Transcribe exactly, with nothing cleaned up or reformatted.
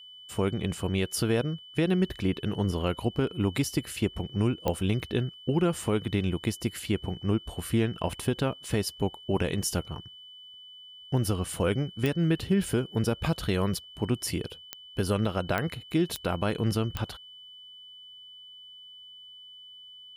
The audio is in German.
Folgen informiert zu werden, werde Mitglied in unserer Gruppe Logistik vier Punkt null auf LinkedIn oder folge den Logistik vier Punkt null Profilen auf Twitter, Facebook oder Instagram. Unsere Folgen werden mit Hilfe unserer Patreons produziert. Besonderer Dank gilt dabei unserem Patreon.